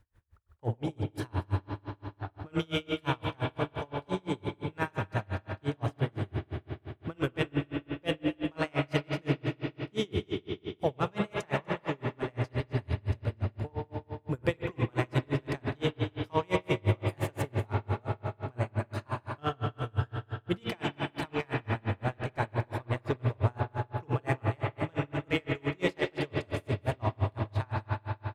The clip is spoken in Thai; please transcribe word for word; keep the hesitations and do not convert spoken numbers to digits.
ผมมีอีกข่าวมันมีข่าวการค้นพบที่น่าสนใจที่ออสเตรเลียมันเหมือนเป็นเป็นแมลงชนิดหนึ่งที่ผมว่าไม่แน่ใจว่ามันคือแมลงชนิดไหนเป็นแบบพวกเหมือนเป็นกลุ่มแมลงชนิดหนึ่งกันที่เขาเรียกว่าแอสซินหรือว่าแมลงนักฆ่าวิธีการทำงานในการพบความนี้คือบอกว่ากลุ่มแมลงเหล่านี้มันมันเรียนรู้ที่จะใช้ประโยชน์จากสิ่งแวดล้อมของธรรมชาติ